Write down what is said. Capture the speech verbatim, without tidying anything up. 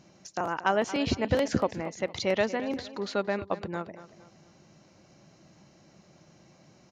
Stala, ale si již nebyly schopné se přirozeným způsobem obnovit.